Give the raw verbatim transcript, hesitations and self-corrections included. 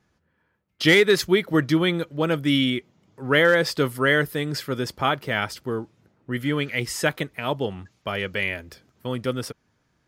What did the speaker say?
Jay, this week we're doing one of the rarest of rare things for this podcast. We're reviewing a second album by a band. We've only done this